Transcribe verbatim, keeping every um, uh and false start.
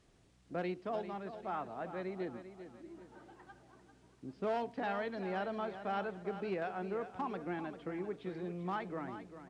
But he told not his father. I bet he didn't. And Saul tarried in the uttermost part of Gibeah under a pomegranate tree, which is in Migraine.